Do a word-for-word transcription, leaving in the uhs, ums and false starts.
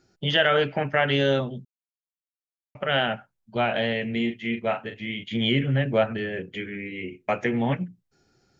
Em geral, eu compraria para meio de guarda de dinheiro, né? Guarda de patrimônio.